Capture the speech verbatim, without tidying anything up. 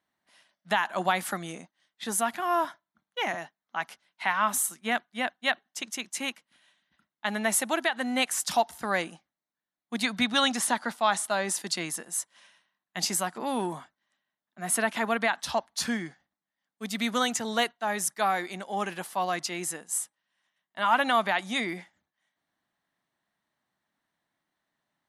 that away from you. She was like, oh, yeah, like house, yep, yep, yep, tick, tick, tick. And then they said, what about the next top three? Would you be willing to sacrifice those for Jesus? And she's like, ooh. And they said, okay, what about top two? Would you be willing to let those go in order to follow Jesus? And I don't know about you,